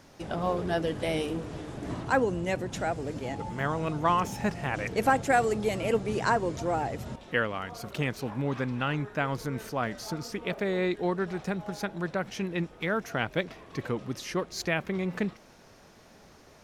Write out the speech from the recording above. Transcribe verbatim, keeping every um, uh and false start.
A whole nother day. I will never travel again. But Marilyn Ross had had it. If I travel again, it'll be I will drive. Airlines have canceled more than nine thousand flights since the F A A ordered a ten percent reduction in air traffic to cope with short staffing and control.